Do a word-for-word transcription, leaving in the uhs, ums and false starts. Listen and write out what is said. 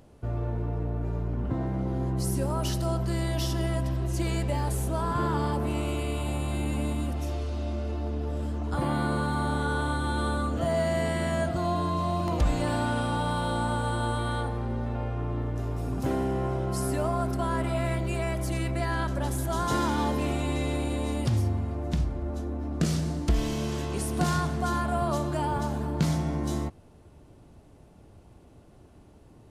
Все, что дышит, тебя славит. Аллилуйя. Все творение тебя прославит. Из-под порога